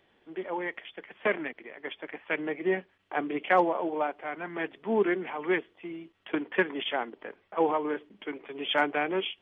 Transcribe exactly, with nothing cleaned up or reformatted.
بێ ئەوەیە کەشتەکە سەر نەگرێ. ئەگەشتەکە سەر نەگرێ ئەمریکا و ئەو وڵاتانە مەجبورن هەڵوێستی تونتر نیشان بدەن. ئەو هەڵوێست تونتر نیشاندانش